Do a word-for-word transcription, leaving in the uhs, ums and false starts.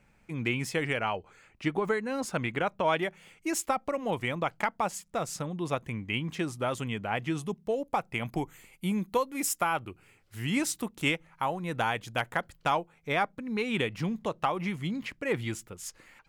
A Tendência Geral de Governança Migratória está promovendo a capacitação dos atendentes das unidades do Poupa Tempo em todo o estado, visto que a unidade da capital é a primeira de um total de vinte previstas.